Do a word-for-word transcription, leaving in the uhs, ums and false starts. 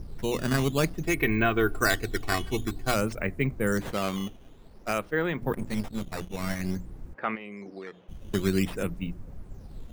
And I would like to take another crack at the council because I think there are some uh, fairly important things in the pipeline coming with the release of these.